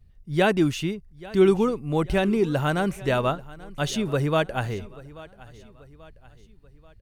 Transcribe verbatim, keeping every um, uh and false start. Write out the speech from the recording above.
या दिवशी तिळगुळ मोठ्यांनी लहानांस द्यावा, अशी वहिवाट आहे.